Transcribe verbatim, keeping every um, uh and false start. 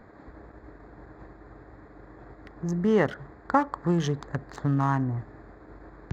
сбер как выжить от цунами